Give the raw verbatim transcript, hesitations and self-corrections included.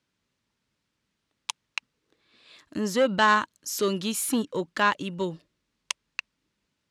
Nzweba songgisi oka ibo.